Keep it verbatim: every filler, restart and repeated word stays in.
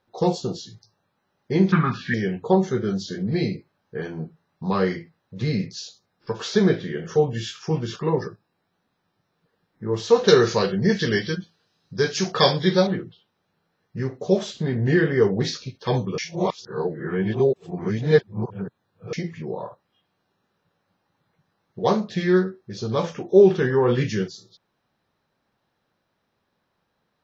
constancy, intimacy and confidence in me and my deeds, proximity and full, dis full disclosure. You are so terrified and mutilated that you come devalued. You cost me merely a whiskey tumbler. Cheap you are. One tear is enough to alter your allegiances.